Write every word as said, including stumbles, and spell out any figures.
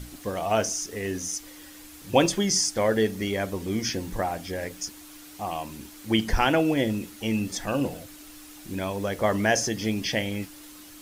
for us is once we started the Evolution project, um, we kind of went internal, you know, like our messaging changed.